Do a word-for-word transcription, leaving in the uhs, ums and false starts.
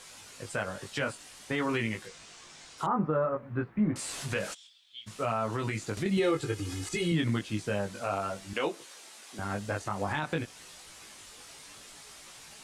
et cetera. It's just they were leading a coup. Hamza disputes this. He uh, released a video to the B B C in which he said, uh, nope, nah, that's not what happened.